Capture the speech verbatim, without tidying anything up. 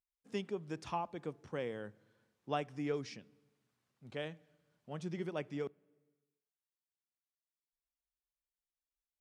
think of the topic of prayer like the ocean, okay? I want you to think of it like the ocean.